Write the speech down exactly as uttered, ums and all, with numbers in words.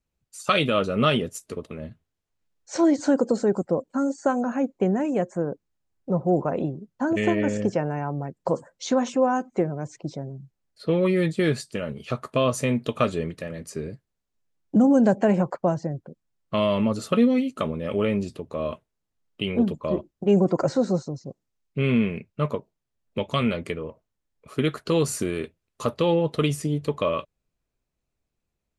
サイダーじゃないやつってことね。そういう、そういうこと、そういうこと。炭酸が入ってないやつの方がいい。炭酸が好きえー、じゃない、あんまり。こう、シュワシュワっていうのが好きじゃない。そういうジュースって何？ ひゃくパーセント 果汁みたいなやつ？飲むんだったらひゃくパーセント。ああー、まずそれはいいかもね。オレンジとか、リンうん。ゴとか。リンゴとか、そうそうそうそう。うん、なんか、わかんないけど、フルクトース、果糖を取りすぎとか